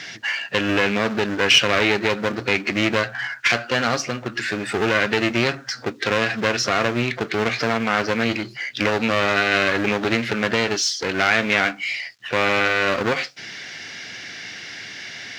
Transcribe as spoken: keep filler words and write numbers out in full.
ال المواد الشرعية ديّة برضه كانت جديدة، حتى أنا أصلًا كنت في في أولى إعدادي ديّة كنت رايح درس عربي، كنت باروح طبعًا مع زمايلي اللي هم اللي موجودين في المدارس العام يعني، فرُحت